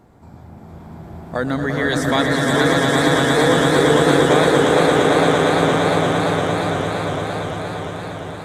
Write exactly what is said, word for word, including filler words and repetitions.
Our number here is five.